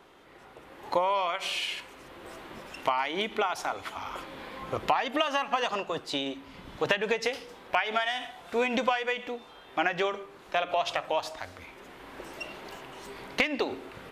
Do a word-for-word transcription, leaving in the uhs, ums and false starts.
cos পাই plus alpha. পাই plus alpha যখন করছি কোথায় ঢুকেছে, পাই মানে two into pi by two মানে জোড়, তাহলে কসটা কস থাকবে। কিন্তু